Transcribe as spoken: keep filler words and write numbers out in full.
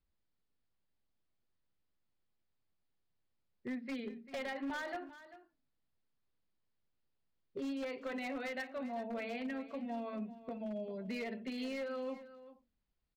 Sí, era el malo y el conejo era como bueno, como, como divertido.